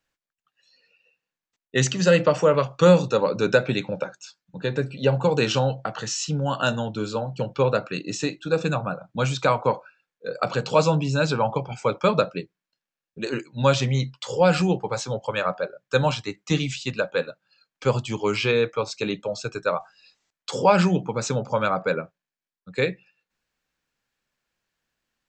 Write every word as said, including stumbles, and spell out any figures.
Est-ce que vous arrivez parfois à avoir peur d'appeler les contacts? Okay, peut-être qu'il y a encore des gens, après six mois, un an, deux ans, qui ont peur d'appeler. Et c'est tout à fait normal. Moi, jusqu'à encore, euh, après trois ans de business, j'avais encore parfois peur d'appeler. Moi, j'ai mis trois jours pour passer mon premier appel. Tellement j'étais terrifié de l'appel. Peur du rejet, peur de ce qu'elle allait penser, et cetera. Trois jours pour passer mon premier appel. Okay,